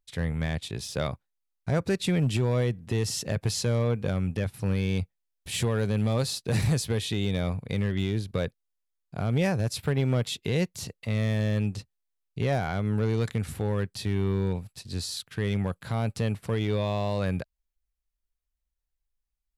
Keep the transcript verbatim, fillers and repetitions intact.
during matches. So I hope that you enjoyed this episode. Um, definitely shorter than most, especially, you know, interviews. But um, yeah, that's pretty much it. And yeah, I'm really looking forward to to just creating more content for you all. And